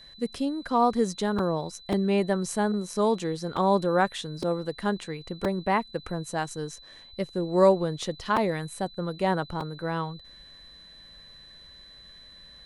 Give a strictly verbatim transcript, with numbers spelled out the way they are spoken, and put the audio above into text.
The king called his generals and made them send the soldiers in all directions over the country to bring back the princesses, if the whirlwind should tire and set them again upon the ground.